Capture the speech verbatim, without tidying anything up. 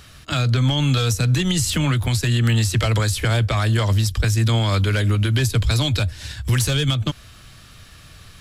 demande sa démission. Le conseiller municipal bressuirais, par ailleurs vice-président de l'agglo deux B, se présente, vous le savez maintenant,